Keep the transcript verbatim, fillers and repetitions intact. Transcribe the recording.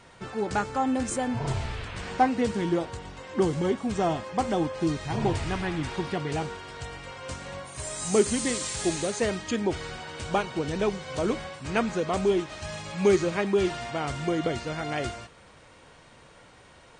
của bà con nông dân. Tăng thêm thời lượng, đổi mới khung giờ bắt đầu từ tháng một năm hai nghìn không trăm mười lăm. Mời quý vị cùng đón xem chuyên mục Bạn của nhà nông vào lúc năm giờ ba mươi, mười giờ hai mươi và mười bảy giờ hàng ngày.